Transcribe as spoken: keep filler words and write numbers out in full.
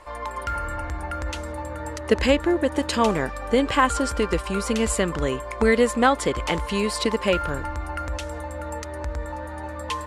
The paper with the toner then passes through the fusing assembly, where it is melted and fused to the paper.